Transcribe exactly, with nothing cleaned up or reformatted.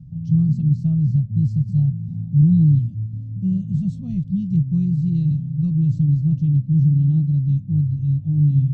Član sam i Saveza pisaca Rumunije. Za svoje knjige, poezije dobio sam i značajne književne nagrade od one